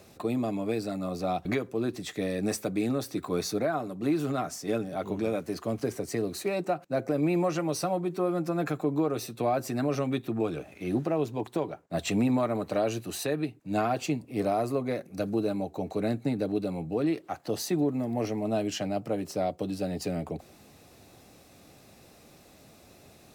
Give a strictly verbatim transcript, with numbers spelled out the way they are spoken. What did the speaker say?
koji imamo vezano za geopolitičke nestabilnosti koje su realno blizu nas, jel? Ako gledate iz konteksta cijelog svijeta, dakle mi možemo samo biti u eventualno nekakvoj goroj situaciji, ne možemo biti u boljoj. I upravo zbog toga, znači mi moramo tražiti u sebi način i razloge da budemo konkurentni, da budemo bolji, a to sigurno možemo najviše napraviti sa podizanjem cjenovne konkurencije.